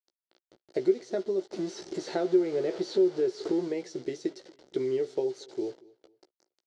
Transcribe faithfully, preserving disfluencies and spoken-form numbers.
A good example of this is how during an episode the school makes a visit to Mirfolk School.